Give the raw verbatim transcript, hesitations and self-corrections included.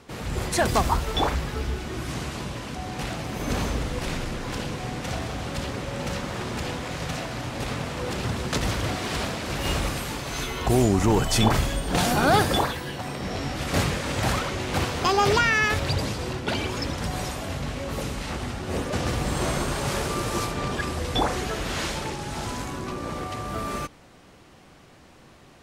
这放吧。固若金。啊！啦啦啦！